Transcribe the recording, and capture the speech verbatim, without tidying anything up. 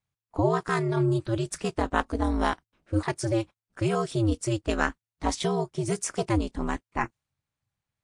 講和観音に取り付けた爆弾は不発で、供養碑については多少傷つけたに止まった。